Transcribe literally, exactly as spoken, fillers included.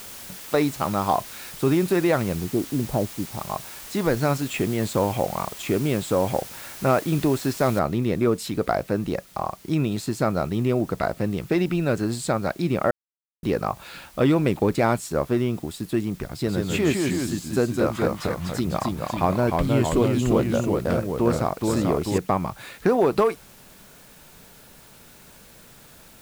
非常的好。昨天最亮眼的就是印太市场啊，基本上是全面收红啊，全面收红。那印度是上涨 零点六七 个百分点啊，印尼是上涨 零点五 个百分点，菲律宾呢则是上涨 一点二点啊，而有美国加持啊，菲律宾股市最近表现的确实是真的很强劲啊。好，那毕竟说英文的多少是有一些帮忙，可是我都。